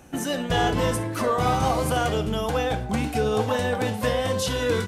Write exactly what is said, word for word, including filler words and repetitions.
And madness crawls out of nowhere. We go where adventure